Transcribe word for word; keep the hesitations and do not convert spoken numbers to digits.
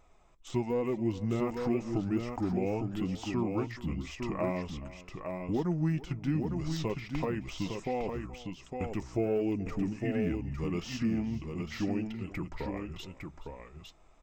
So that it was natural for Miss Grammont and Sir Richmond to ask, what are we to do with such types as father, and to fall into an idiom that assumed a joint enterprise.